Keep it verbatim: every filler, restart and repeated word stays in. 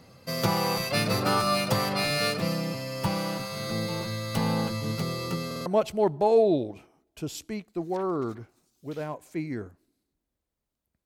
Much more bold to speak the word without fear.